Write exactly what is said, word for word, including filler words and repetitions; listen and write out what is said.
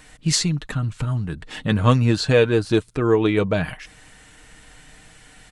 He seemed confounded, and hung his head as if thoroughly abashed.